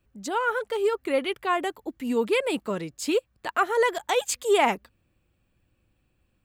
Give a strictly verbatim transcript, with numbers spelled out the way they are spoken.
जँ अहाँ कहियो क्रेडिट कार्डक उपयोगे नहि करैत छी तँ अहाँ लग अछि किएक?